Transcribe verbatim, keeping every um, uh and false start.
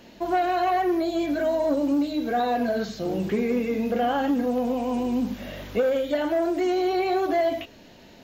Ni brum ni brana son quin brano, ella m'ho diu de